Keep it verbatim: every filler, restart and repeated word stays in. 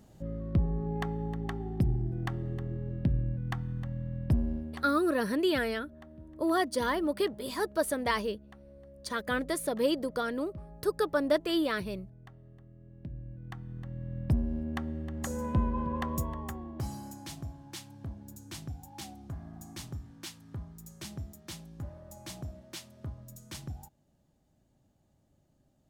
आउं रहंदी आहियां, उहा जाइ मूंखे बेहदि पसंदि आहे, छाकाणि त सभई दुकानूं थुक पंध ते ई आहिनि।